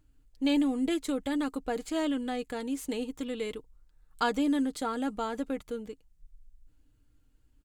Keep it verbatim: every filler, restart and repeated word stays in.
నేను ఉండే చోట నాకు పరిచయాలున్నాయి కానీ స్నేహితులు లేరు, అదే నన్ను చాలా బాధపెడుతుంది.